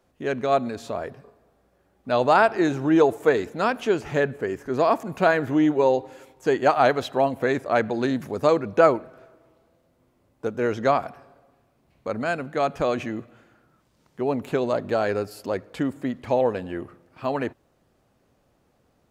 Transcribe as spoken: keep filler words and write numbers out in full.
He had God on his side. Now that is real faith, not just head faith, because oftentimes we will say, yeah, I have a strong faith. I believe without a doubt that there's God. But a man of God tells you, go and kill that guy that's like two feet taller than you. How many